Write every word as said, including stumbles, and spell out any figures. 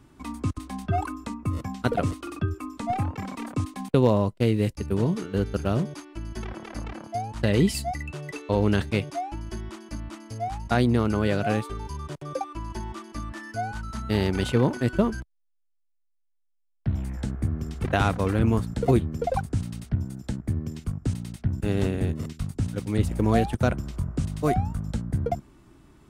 Atrapa. Tubo, ¿qué hay de este tubo? ¿Del otro lado? ¿seis? ¿O una G? Ay, no, no voy a agarrar eso. Eh, ¿Me llevo esto? Está, volvemos. Uy. Eh, lo que me dice que me voy a chocar. Uy.